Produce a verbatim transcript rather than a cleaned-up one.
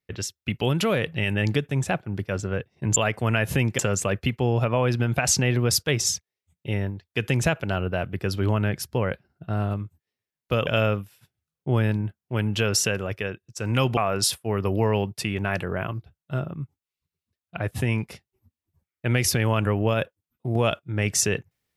It just people enjoy it, and then good things happen because of it. And it's like when I think, so it's like people have always been fascinated with space, and good things happen out of that because we want to explore it. Um, but of when when Joe said like a it's a noble cause for the world to unite around, um, I think it makes me wonder what what makes it